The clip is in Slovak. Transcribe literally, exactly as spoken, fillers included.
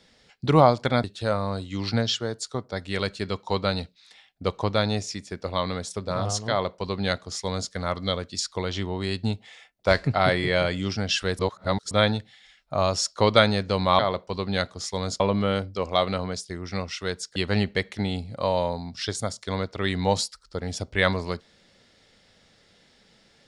Druhá alternatíva, južné Švédsko, tak je letieť do Kodane. Do Kodane, síce je to hlavné mesto Dánska, Áno. ale podobne ako Slovenské národné letisko leží vo Viedni, tak aj južné Švédsko, Kodaň, z Kodane do Malmö, ale podobne ako Slovenské Malmö, do hlavného mesta južného Švédska. Je veľmi pekný šestnásťkilometrový most, ktorým sa priamo zletí